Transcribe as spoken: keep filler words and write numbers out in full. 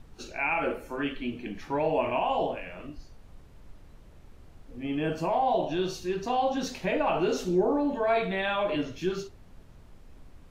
It's out of freaking control on all ends. I mean, it's all just, it's all just chaos. This world right now is just